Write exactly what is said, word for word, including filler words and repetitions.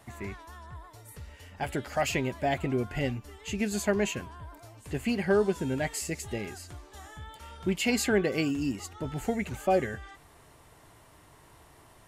Defeat. After crushing it back into a pin, she gives us our mission. Defeat her within the next six days. We chase her into A E East, but before we can fight her,